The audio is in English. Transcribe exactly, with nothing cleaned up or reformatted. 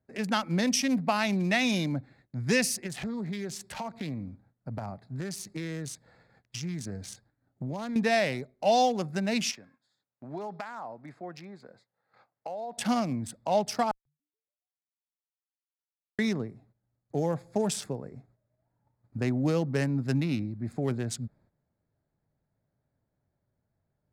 is not mentioned by name, this is who he is talking about. This is Jesus. One day, all of the nations will bow before Jesus. All tongues, all tribes, freely or forcefully, they will bend the knee before this